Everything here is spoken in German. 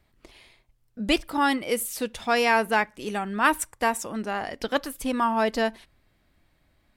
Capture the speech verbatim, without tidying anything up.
Bitcoin ist zu teuer, sagt Elon Musk. Das ist unser drittes Thema heute.